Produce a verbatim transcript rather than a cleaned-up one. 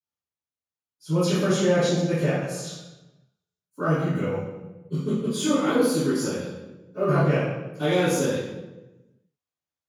So what's your first reaction to the cast? Frank, you go. Sure, I was super excited. Okay. I gotta say,